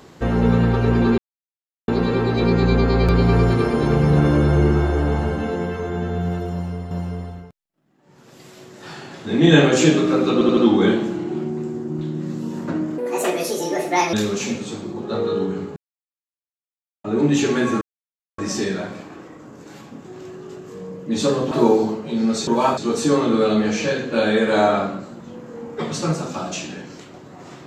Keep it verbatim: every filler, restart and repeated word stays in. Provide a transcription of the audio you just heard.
Nel millenovecentottantadue, essere precisi, due febbraio millenovecentottantadue, alle undici e mezza di sera, mi sono trovato in una situazione dove la mia scelta era abbastanza facile.